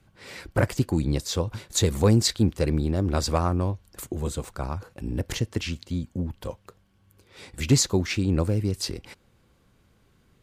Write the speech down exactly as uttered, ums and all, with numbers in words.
Praktikují něco, co je vojenským termínem nazváno v uvozovkách nepřetržitý útok. Vždy zkoušejí nové věci.